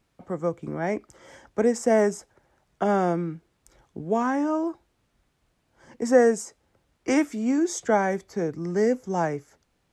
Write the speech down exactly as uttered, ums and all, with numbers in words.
provoking, right? But it says, um, while it says, if you strive to live life